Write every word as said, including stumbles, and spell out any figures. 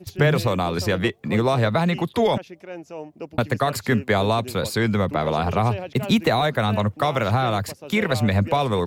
persoonallisia vi- niin lahjoja. Vähän niin kuin tuo, että kaksikymppiä on lapselle syntymäpäivälahjan raha. Et itse aikana antanut kaverille hääläksi kirvesmiehen palvelu